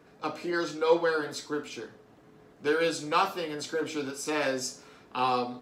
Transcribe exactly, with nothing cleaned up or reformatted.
appears nowhere in Scripture. There is nothing in Scripture that says um,